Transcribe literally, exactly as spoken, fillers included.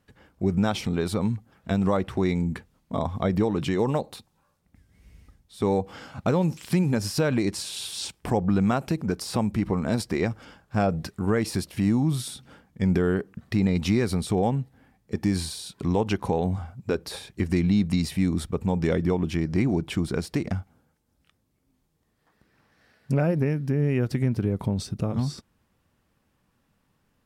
with nationalism and right-wing uh, ideology or not. So I don't think necessarily it's problematic that some people in S D had racist views in their teenage years and so on. It is logical that if they leave these views but not the ideology, they would choose S D. Nej, det, det, jag tycker inte det är konstigt alls. Ja.